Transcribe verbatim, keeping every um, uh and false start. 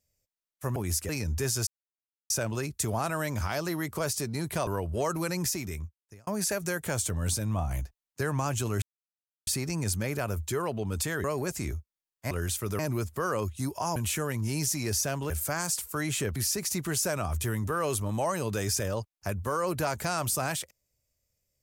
From always and disassembly to honoring highly requested new color award-winning seating, they always have their customers in mind. Their modular seating is made out of durable material. Grow with you. Handlers for the and with Burrow, you all ensuring easy assembly, fast, free ship. sixty percent off during Burrow's Memorial Day sale at burrow dot com slash